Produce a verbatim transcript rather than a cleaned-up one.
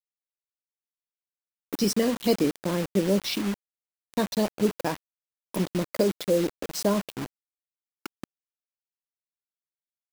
It is now headed by Hiroshi Kataoka and Makoto Osaki.